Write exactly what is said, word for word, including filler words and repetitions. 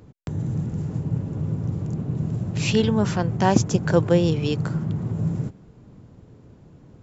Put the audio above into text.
фильмы фантастика боевик